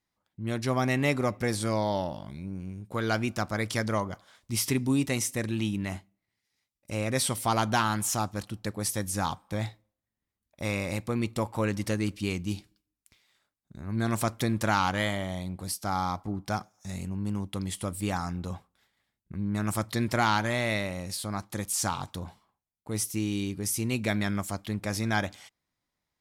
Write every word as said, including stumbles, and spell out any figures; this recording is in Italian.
Il mio giovane negro ha preso in quella vita parecchia droga, distribuita in sterline, e adesso fa la danza per tutte queste zappe, e, e poi mi tocco le dita dei piedi. Non mi hanno fatto entrare in questa puta, e in un minuto mi sto avviando. Non mi hanno fatto entrare e sono attrezzato. Questi, questi nigga mi hanno fatto incasinare.